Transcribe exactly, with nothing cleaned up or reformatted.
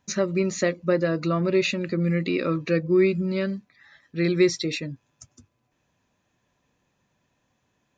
have been set by the agglomeration community of Draguignan railway station.